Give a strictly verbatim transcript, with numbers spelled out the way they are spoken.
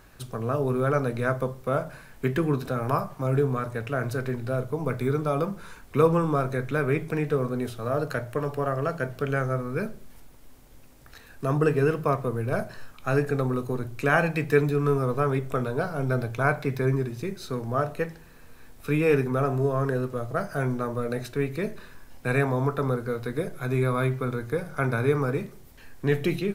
பண்ணலாம். ஒருவேளை அந்த கேப் அப்போ விட்டு கொடுத்துட்டாங்கன்னா மறுபடியும் மார்க்கெட்டில் அன்சர்டனிட்டி தான் இருக்கும். பட் இருந்தாலும் குளோபல் மார்க்கெட்டில் வெயிட் பண்ணிட்டு வருது நியூஸ். அதாவது கட் பண்ண போகிறாங்களா கட் பண்ணலாங்கிறது நம்மளுக்கு எதிர்பார்ப்பை விட அதுக்கு நம்மளுக்கு ஒரு கிளாரிட்டி தெரிஞ்சுணுங்கிறதான் வெயிட் பண்ணாங்க. அண்ட் அந்த கிளாரிட்டி தெரிஞ்சிருச்சு. ஸோ மார்க்கெட் ஃப்ரீயாக இதுக்கு மேலே மூவ் ஆகும்னு எதிர்பார்க்குறேன். அண்ட் நம்ம நெக்ஸ்ட் வீக்கு நிறைய மொமெண்டம் இருக்கிறதுக்கு அதிக வாய்ப்புகள் இருக்குது. அண்ட் அதே மாதிரி நிஃப்டிக்கு